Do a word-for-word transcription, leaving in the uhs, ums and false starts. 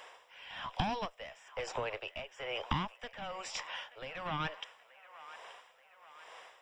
All of this is going to be exiting off the coast later on.